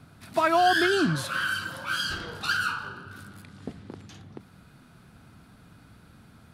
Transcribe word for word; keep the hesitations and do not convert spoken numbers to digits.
By all means.